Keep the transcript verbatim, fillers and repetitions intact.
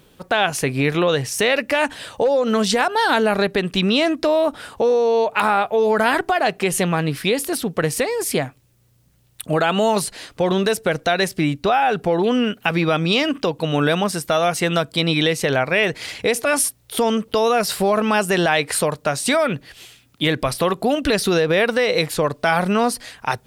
a seguirlo de cerca, o nos llama al arrepentimiento, o a orar para que se manifieste su presencia. Oramos por un despertar espiritual, por un avivamiento, como lo hemos estado haciendo aquí en Iglesia La Red. Estas son todas formas de la exhortación. Y el pastor cumple su deber de exhortarnos a